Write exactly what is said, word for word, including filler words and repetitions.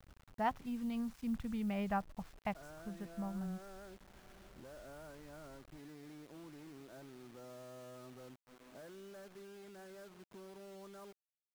That evening seemed to be made up of exquisite moments.